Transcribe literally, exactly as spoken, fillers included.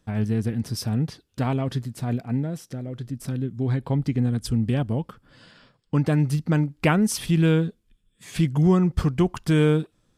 Teil sehr, sehr interessant. Da lautet die Zeile anders. Da lautet die Zeile, woher kommt die Generation Baerbock? Und dann sieht man ganz viele Figuren, Produkte,